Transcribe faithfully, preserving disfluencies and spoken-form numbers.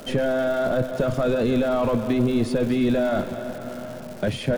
شاء اتخذ إلى ربه سبيلا. أشهد